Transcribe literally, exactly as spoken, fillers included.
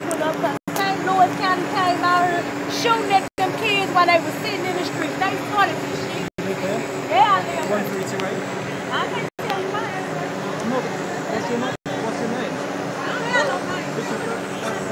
pull up because Saint Louis County came out here shooting at them kids while they were sitting in the street. They started this shit. Yeah, I live one three two eight. I can't tell you my address. What's your name? What's your name? I don't have no name.